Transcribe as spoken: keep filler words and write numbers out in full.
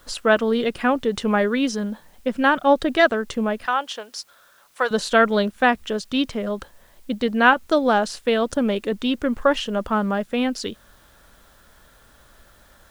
readily accounted to my reason, if not altogether to my conscience, for the startling fact just detailed, it did not the less fail to make a deep impression upon my fancy.